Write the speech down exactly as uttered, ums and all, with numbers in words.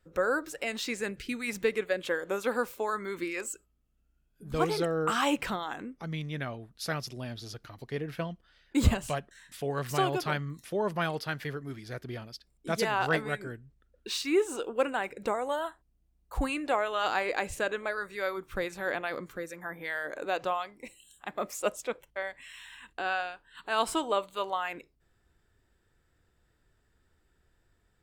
Burbs, and she's in Pee-wee's Big Adventure. Those are her four movies. Those what an are icon. I mean, you know, Silence of the Lambs is a complicated film. Yes. But four of my so all-time four of my all-time favorite movies, I have to be honest. That's yeah, a great I mean, record. She's what an icon. Darla, Queen Darla, I, I said in my review I would praise her, and I am praising her here. That dog, I'm obsessed with her. Uh, I also loved the line,